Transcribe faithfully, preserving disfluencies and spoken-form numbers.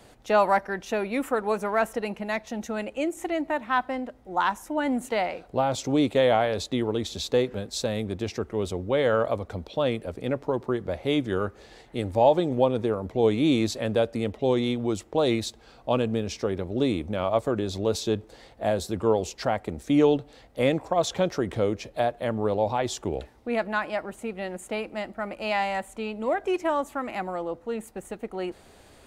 Jail records show Uford was arrested in connection to an incident that happened last Wednesday. Last week, A I S D released a statement saying the district was aware of a complaint of inappropriate behavior involving one of their employees and that the employee was placed on administrative leave. Now, Uford is listed as the girls' track and field and cross-country coach at Amarillo High School. We have not yet received a statement from A I S D nor details from Amarillo Police specifically.